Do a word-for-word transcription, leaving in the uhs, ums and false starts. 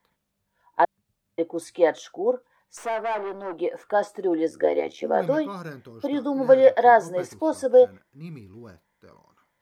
Куски от шкур, совали ноги в кастрюле с горячей водой, придумывали разные способы